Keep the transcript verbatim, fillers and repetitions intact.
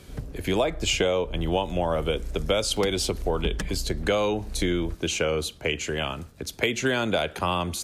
If you like the show and you want more of it, the best way to support it is to go to the show's Patreon. It's patreon.com